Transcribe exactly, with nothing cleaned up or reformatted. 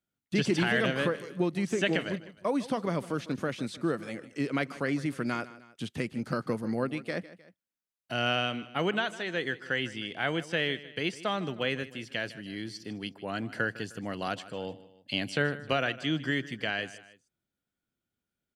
Just D K, tired do you think I'm of it. Well, do you think Sick well, of it. We always talk about how first impressions screw everything. Am I crazy for not just taking Kirk over Moore, D K? Um, I would not say that you're crazy. I would say based on the way that these guys were used in week one, Kirk is the more logical answer. But I do agree with you guys.